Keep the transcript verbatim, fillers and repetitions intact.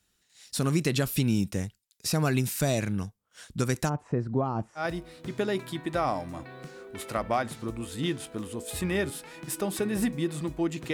Sono vite già finite. Siamo all'inferno, dove tazze e sguazzi e pela equipe da Alma. Os trabalhos produzidos pelos oficineiros estão sendo exibidos no podcast